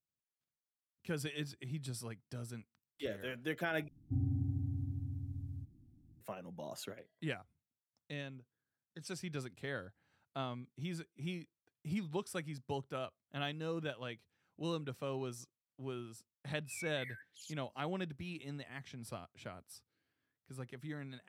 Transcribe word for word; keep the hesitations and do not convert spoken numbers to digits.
Because it's he just like doesn't care. Yeah, they're they're kind of final boss, right? Yeah. And it's just he doesn't care. Um he's he he looks like he's bulked up. And I know that like Willem Dafoe was was had said, you know, I wanted to be in the action so- shots. Because like if you're in an